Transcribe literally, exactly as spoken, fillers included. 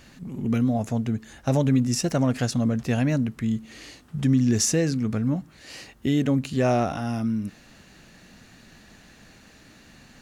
globalement avant, de, avant deux mille dix-sept, avant la création de Normale Terre et Mer, depuis deux mille seize globalement. Et donc il y a un...